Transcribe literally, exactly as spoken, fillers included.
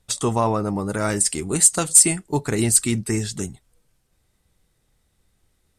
гостювала на монреальській виставці «Український тиждень».